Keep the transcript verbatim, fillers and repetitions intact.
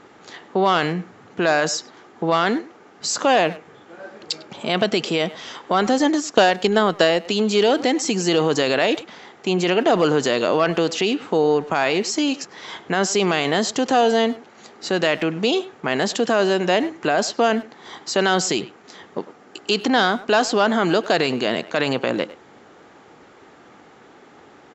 one plus one square. यहाँ पर देखिए वन थाउजेंड स्क्वायर कितना होता है, तीन जीरो देन सिक्स जीरो हो जाएगा, राइट। तीन जीरो का डबल हो जाएगा, one two three four five six. Now see minus two thousand, so that would be minus two thousand then plus one. So now see, इतना plus one हम लोग करेंगे करेंगे पहले।